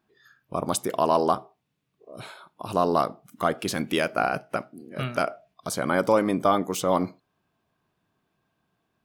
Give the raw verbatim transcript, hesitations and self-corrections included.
varmasti alalla, alalla kaikki sen tietää, että, mm. että asianajatoimintaan, kun se on